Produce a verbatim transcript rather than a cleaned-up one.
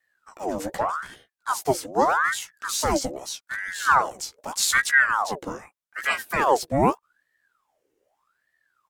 Overcome of this watch, seasonless, science, but such a multiple. The first bro.